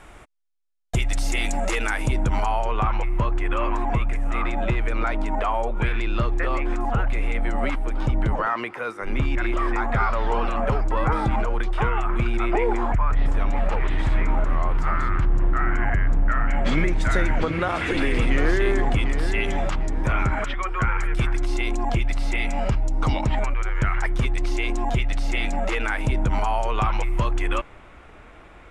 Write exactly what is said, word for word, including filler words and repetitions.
Hit the chick, then I hit the mall, I'ma fuck it up. Nigga city living like your dog really looked up. Smoking heavy reefer, keep it around me cause I need it. I got a rolling dope up, she know the kid weedy. Nigga, I'ma fuck with this shit all time. Mixtape Monopoly, yeah. Get the chick, what you gonna do? Get the chick, get the chick. Come on, what you gonna do? I get the chick, get the chick, then I hit the mall, I'ma fuck it up.